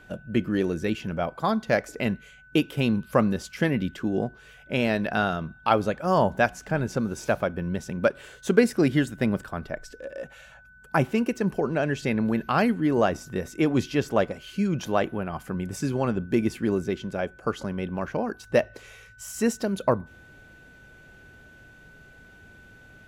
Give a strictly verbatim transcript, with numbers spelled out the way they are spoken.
a big realization about context, and it came from this Trinity tool. And um, I was like, oh, that's kind of some of the stuff I've been missing. But so basically, here's the thing with context. Uh, I think it's important to understand, and when I realized this, it was just like a huge light went off for me. This is one of the biggest realizations I've personally made in martial arts, that systems are